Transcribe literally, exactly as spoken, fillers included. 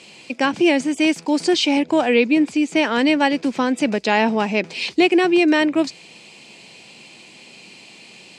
काफ़ी अरसे से इस कोस्टल शहर को अरेबियन सी से आने वाले तूफान से बचाया हुआ है, लेकिन अब ये मैनग्रोव